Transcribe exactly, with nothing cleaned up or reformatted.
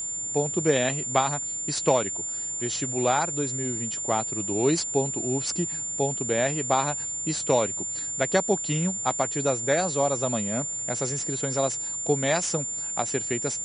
ponto br barra histórico. Vestibular dois mil e vinte e quatro dois ponto u f s c ponto br barra histórico. Daqui a pouquinho, a partir das dez horas da manhã, essas inscrições elas começam a ser feitas